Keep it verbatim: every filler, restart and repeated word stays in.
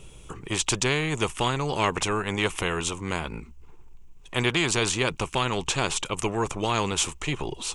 is today the final arbiter in the affairs of men, and it is as yet the final test of the worthwhileness of peoples.